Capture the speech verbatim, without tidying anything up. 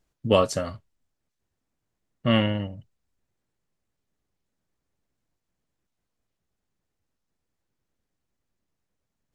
おばあちゃん。うん。